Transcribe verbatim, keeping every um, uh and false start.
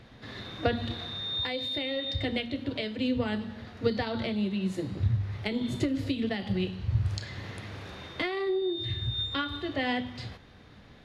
But I felt connected to everyone without any reason, and still feel that way. And after that,